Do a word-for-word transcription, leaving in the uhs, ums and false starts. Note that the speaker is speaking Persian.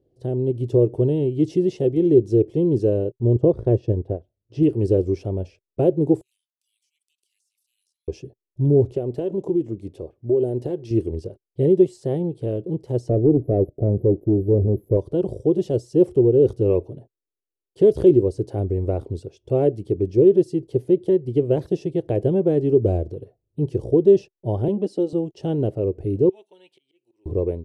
تمرین گیتار کنه یه چیز شبیه لید زپلین میزد، منتها خشن‌تر، جیغ میزد روش همش. بعد میگفت باشه محکمتر میکوبید رو گیتار، بلندتر جیغ میزد. یعنی داشت سعی میکرد اون تصوری که از پانک توی ذهنش ساخته رو خودش از صفر دوباره اختراع کنه. کرت خیلی واسه تمرین وقت میذاشت تا حدی که به جایی رسید که فکر کرد دیگه وقتشه که قدم بعدی رو برداره، اینکه خودش آهنگ بسازه و چند نفر رو پیدا بکنه که یه گروه را بندازه.